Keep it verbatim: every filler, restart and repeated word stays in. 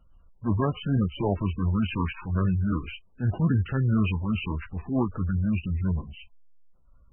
The vaccine itself has been researched for many years, including ten years of research before it could be used in humans.